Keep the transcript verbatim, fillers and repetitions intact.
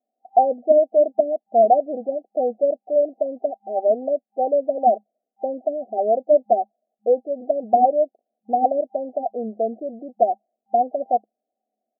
observe करता थोड्या भुरग्यांक थंयसर कोण तांकां आवडलें जालें जाल्यार तांकां हायर करता, एक एकदां डायरेक्ट नाल्यार तांकां इंटर्नशीप दिता, तांकां फक्त